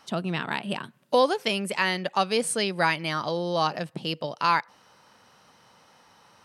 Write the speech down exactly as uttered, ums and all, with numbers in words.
talking about right here. All the things, and obviously right now a lot of people are